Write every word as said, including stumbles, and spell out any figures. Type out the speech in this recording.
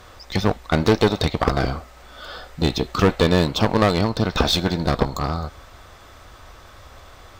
계속 안 될 때도 되게 많아요. 근데 이제 그럴 때는 처분하게 형태를 다시 그린다던가